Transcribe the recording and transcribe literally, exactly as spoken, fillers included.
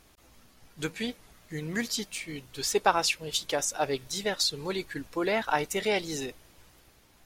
Depuis, une multitude de séparations efficaces avec diverses molécules polaires a été réalisée.